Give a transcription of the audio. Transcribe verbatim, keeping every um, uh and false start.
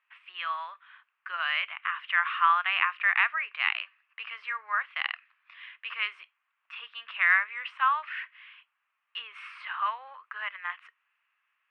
feel good after a holiday, after every day, because you're worth it. Because taking care of yourself is so good, and that's